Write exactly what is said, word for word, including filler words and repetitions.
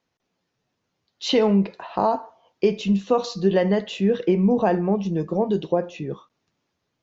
Cheong-ha est une force de la nature et moralement d'une grande droiture.